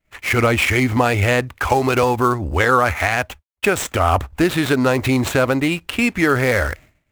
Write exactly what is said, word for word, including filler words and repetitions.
Should I shave my head, comb it over, wear a hat? Just stop. This isn't nineteen seventy. Keep your hair.